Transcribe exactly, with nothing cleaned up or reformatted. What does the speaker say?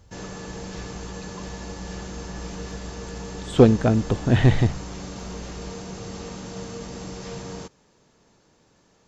su encanto.